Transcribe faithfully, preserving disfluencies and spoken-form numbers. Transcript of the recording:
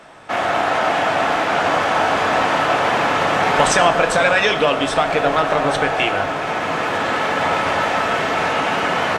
Possiamo apprezzare meglio il gol visto anche da un'altra prospettiva.